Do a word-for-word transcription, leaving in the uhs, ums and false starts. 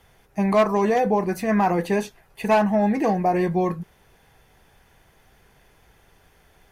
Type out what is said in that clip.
انگار رویای برد تیم مراکش که تنها امید اون برای برد